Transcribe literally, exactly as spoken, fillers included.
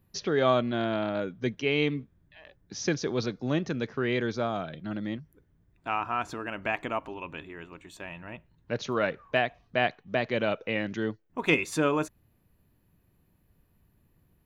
history on uh, the game since it was a glint in the creator's eye. You know what I mean? Uh-huh. So we're going to back it up a little bit here is what you're saying, right? That's right. Back, back, back it up, Andrew. Okay, so let's